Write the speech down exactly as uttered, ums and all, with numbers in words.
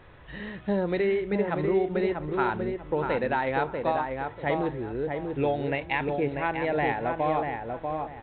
ไม่ได้ไม่ได้ทำรูปไม่ได้ผ่านโปรเซสใดๆครับก็ใช้มือถือลงในแอปพลิเคชันนี่แหละแล้วก็แล้วก็